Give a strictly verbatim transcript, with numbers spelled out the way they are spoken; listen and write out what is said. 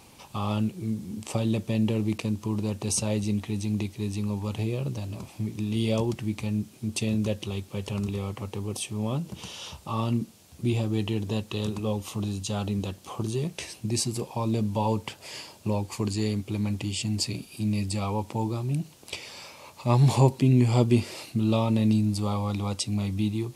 and file appender we can put that the size increasing decreasing over here. Then layout we can change that like pattern layout whatever you want, and we have added that uh, log four j jar in that project. This is all about log four j implementations in a Java programming. I'm hoping you have learned and enjoyed while watching my video.